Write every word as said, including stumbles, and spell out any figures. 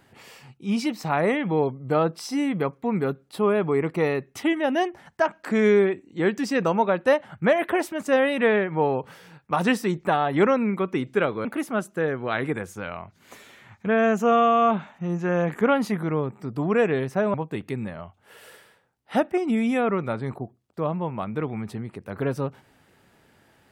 이십사 일 뭐 몇 시 몇 분 몇 초에 뭐 이렇게 틀면은 딱 그 열두 시에 넘어갈 때 메리 크리스마스를 뭐 맞을 수 있다 이런 것도 있더라고요. 크리스마스 때 뭐 알게 됐어요. 그래서 이제 그런 식으로 또 노래를 사용하는 법도 있겠네요. 해피 뉴 이어로 나중에 곡도 한번 만들어 보면 재밌겠다. 그래서